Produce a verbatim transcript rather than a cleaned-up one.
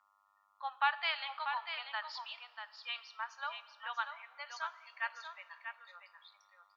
Comparte elenco con Kendall Smith, James Maslow, Logan Henderson y Carlos Pena.